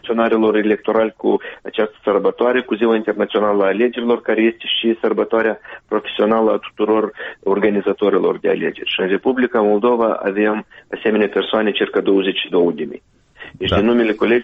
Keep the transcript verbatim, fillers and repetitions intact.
Funcționarilor electorali cu această sărbătoare, cu Ziua Internațională a Alegerilor, care este și sărbătoarea profesională a tuturor organizatorilor de alegeri. Și în Republica Moldova avem asemenea persoane circa douăzeci și două de mii. Deci, da. De numele colegilor